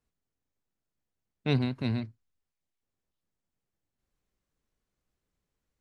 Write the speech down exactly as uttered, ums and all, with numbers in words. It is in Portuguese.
Uhum, uhum.